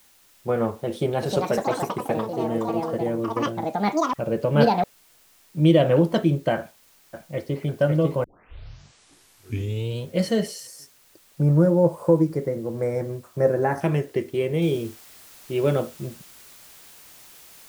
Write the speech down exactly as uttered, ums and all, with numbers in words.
Bueno, el gimnasio es otra cosa que es diferente y me gustaría volver a, a retomar. Mira, me gusta pintar. Estoy pintando con... Ese es mi nuevo hobby que tengo. Me, me relaja, me entretiene y, y bueno,